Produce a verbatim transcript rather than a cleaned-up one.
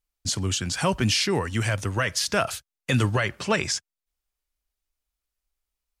Solutions help ensure you have the right stuff in the right place